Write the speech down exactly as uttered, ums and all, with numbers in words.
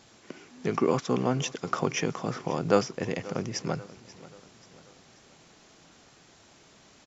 the group also launched A culture course for adults at the end of this month